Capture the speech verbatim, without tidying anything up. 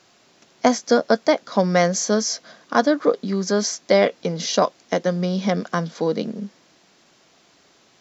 as the attack commences other road users stared in shock at the mayhem unfolding